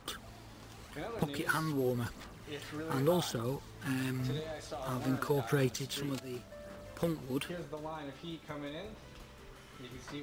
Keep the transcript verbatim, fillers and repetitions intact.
pocket hand warmer, and also um, I've incorporated some of the punk wood. Here's the line of heat coming in. You can see